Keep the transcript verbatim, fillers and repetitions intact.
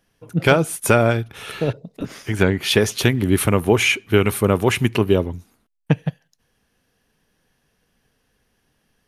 Podcast-Zeit. Ich sage, scheiß Schenke, wie von einer Wasch, wie von einer Waschmittelwerbung.